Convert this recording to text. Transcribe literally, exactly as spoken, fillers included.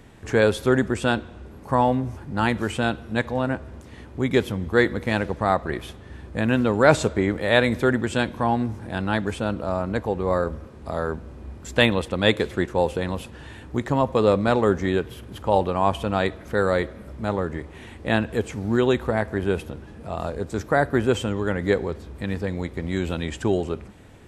which has thirty percent chrome, nine percent nickel in it, we get some great mechanical properties. And in the recipe, adding thirty percent chrome and nine percent uh, nickel to our, our stainless to make it three twelve stainless, we come up with a metallurgy that's called an austenite ferrite metallurgy. And it's really crack resistant. Uh, it's as crack resistant as we're going to get with anything we can use on these tools. That